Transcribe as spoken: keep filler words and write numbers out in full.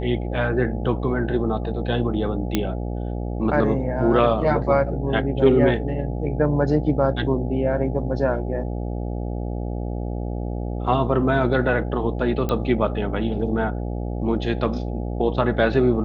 एक as a documentary बनाते तो क्या ही बढ़िया बनती यार। अरे मतलब पूरा, यार क्या बात मतलब बोल दी एक्चुअल भाई में। आपने। एकदम मजे की बात बोल दी यार, एकदम मजा आ गया। हाँ, पर मैं अगर डायरेक्टर होता ही तो तब की बातें हैं भाई। अगर मैं मुझे तब बहुत सारे पैसे भी